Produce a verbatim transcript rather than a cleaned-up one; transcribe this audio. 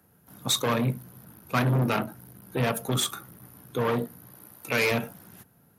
Osgoi, Blaenhonddan, Gaeafgwsg, Doi, Dreer.